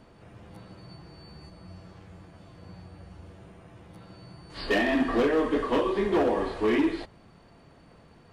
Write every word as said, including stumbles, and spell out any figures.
Stand clear of the closing doors, please.